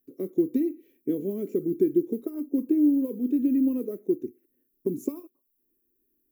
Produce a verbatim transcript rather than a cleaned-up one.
à côté et on va mettre la bouteille de coca à côté ou la bouteille de limonade à côté. Comme ça,